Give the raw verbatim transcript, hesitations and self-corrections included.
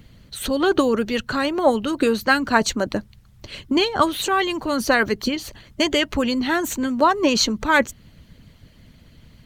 Sola doğru bir kayma olduğu gözden kaçmadı. Ne Australian Conservatives ne de Pauline Hanson'ın One Nation Party